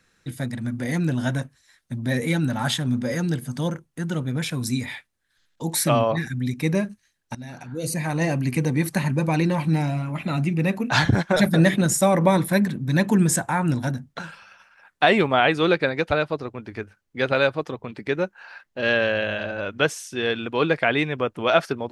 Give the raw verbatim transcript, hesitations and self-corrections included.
الفجر، متبقيه من الغدا، متبقيه من العشاء، متبقيه من الفطار، اضرب يا باشا وزيح. اقسم بالله اه. قبل كده انا ابويا صحي عليا قبل كده بيفتح الباب علينا واحنا واحنا قاعدين بناكل، شاف ان احنا الساعه اربعة الفجر بناكل مسقعه من الغدا. ايوه، ما عايز اقول لك انا جت عليا فتره كنت كده، جت عليا فتره كنت كده. آه بس اللي بقول لك عليه اني بت- وقفت الموضوع